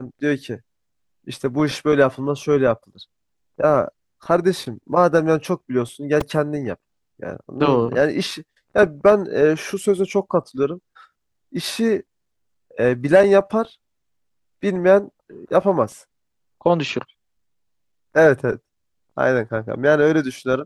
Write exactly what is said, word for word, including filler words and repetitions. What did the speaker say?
diyor ki işte bu iş böyle yapılmaz, şöyle yapılır. Ya kardeşim, madem yani çok biliyorsun, gel kendin yap. Yani anladın mı? Doğru. Yani iş, ya ben e, şu söze çok katılıyorum. İşi e, bilen yapar, bilmeyen e, yapamaz. Konuşur. Evet, evet. Aynen kankam. Yani öyle düşünüyorum.